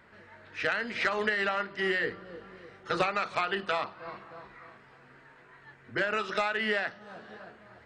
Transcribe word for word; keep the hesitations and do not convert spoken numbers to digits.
शहनशाह ने ऐलान किए, खजाना खाली था, बेरोजगारी है,